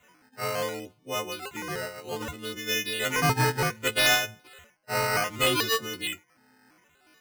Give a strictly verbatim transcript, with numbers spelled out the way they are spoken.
Oh, what was the, uh, what was the movie that I did? I mean, the, the bad, uh, Moses movie.